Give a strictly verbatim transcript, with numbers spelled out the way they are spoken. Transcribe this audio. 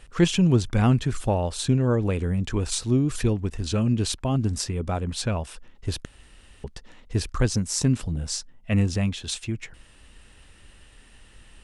Christian was bound to fall sooner or later into a slough filled with his own despondency about himself, his his present sinfulness, and his anxious future.